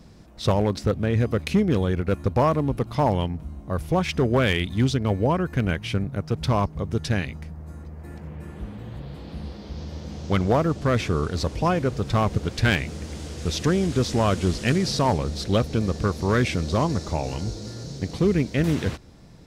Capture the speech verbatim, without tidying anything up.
Solids that may have accumulated at the bottom of the column are flushed away using a water connection at the top of the tank. When water pressure is applied at the top of the tank, the stream dislodges any solids left in the perforations on the column, including any